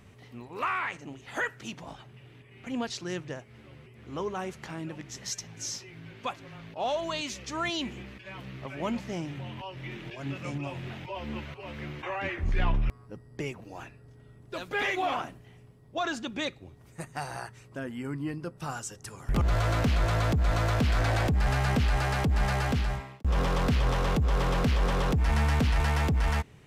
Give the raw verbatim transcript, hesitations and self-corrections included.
and lied and we hurt people. Pretty much lived a low-life kind of existence. But always dreaming of one thing, one thing only. The big one. The, the big, big one. one! What is the big one? The Union Depository.